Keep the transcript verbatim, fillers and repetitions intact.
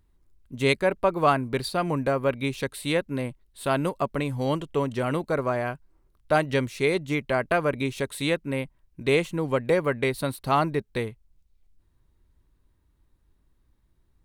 ਜੇਕਰ ਭਗਵਾਨ ਬਿਰਸਾ ਮੁੰਡਾ ਵਰਗੀ ਸ਼ਖ਼ਸੀਅਤ ਨੇ ਸਾਨੂੰ ਆਪਣੀ ਹੋਂਦ ਤੋਂ ਜਾਣੂ ਕਰਵਾਇਆ, ਤਾਂ ਜਮਸ਼ੇਦਜੀ ਟਾਟਾ ਵਰਗੀ ਸ਼ਖ਼ਸੀਅਤ ਨੇ ਦੇਸ਼ ਨੂੰ ਵੱਡੇ ਵੱਡੇ ਸੰਸਥਾਨ ਦਿੱਤੇ।